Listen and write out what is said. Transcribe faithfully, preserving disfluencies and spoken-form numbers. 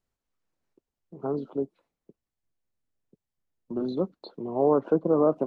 هانز فليك. بالظبط، ما هو الفكرة بقى في